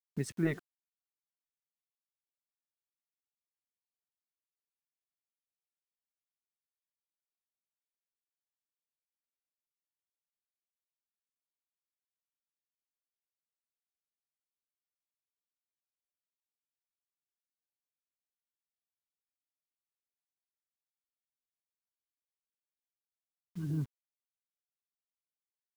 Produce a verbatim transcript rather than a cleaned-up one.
Me explica. Uhum.